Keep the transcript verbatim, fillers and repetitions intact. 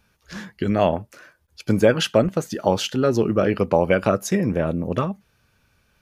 Genau. Ich bin sehr gespannt, was die Aussteller so über ihre Bauwerke erzählen werden, oder?